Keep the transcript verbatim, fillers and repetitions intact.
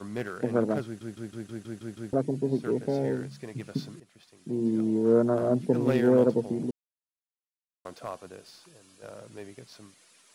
emitter, and because we surface here, it's going to give us some interesting detail. You can layer multiple on top of this, and uh, maybe get some